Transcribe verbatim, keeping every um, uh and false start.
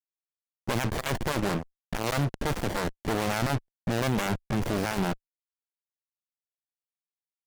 The Reprise Program, Alan Christopher, Juliana, Melinda, and Susanna.